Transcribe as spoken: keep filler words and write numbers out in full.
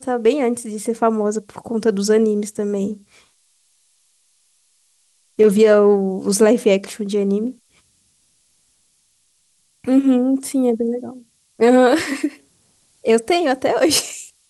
bem antes de ser famosa por conta dos animes também. Eu via o- os live action de anime. Uhum, sim, é bem legal. Aham. Eu tenho até hoje.